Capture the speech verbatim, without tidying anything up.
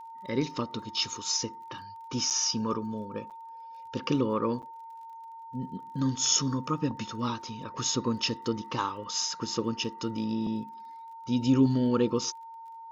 era il fatto che ci fosse tantissimo rumore, perché loro n- non sono proprio abituati a questo concetto di caos, questo concetto di, di, di rumore costante.